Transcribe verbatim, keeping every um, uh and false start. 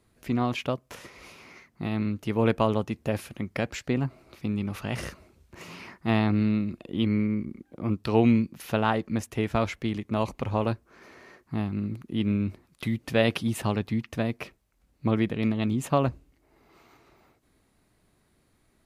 Finale statt. Ähm, die Volleyballer, die dürfen den Cup spielen. Finde ich noch frech. Ähm, im, und darum verleiht man das T V-Spiel in die Nachbarhalle. Ähm, in Deutweg, Eishalle Deutweg. Mal wieder in einer Eishalle.